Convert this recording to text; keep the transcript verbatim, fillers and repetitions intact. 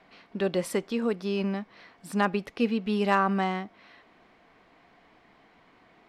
do deseti hodin. Z nabídky vybíráme